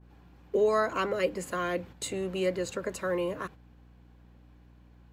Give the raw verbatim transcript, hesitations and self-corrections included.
or I might decide to be a district attorney.